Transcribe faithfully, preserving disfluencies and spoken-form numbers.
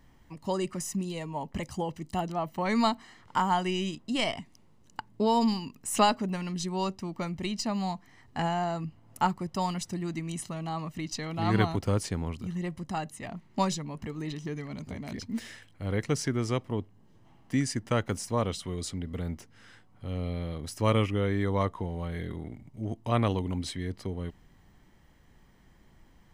koliko smijemo preklopiti ta dva pojma, ali je, u ovom svakodnevnom životu u kojem pričamo, uh, ako je to ono što ljudi misle o nama, pričaju o nama... Ili reputacija možda. Ili reputacija. Možemo približiti ljudima na taj okay. način. A rekla si da zapravo ti si ta kad stvaraš svoj osobni brand, uh, stvaraš ga i ovako ovaj, u, u analognom svijetu, ovaj,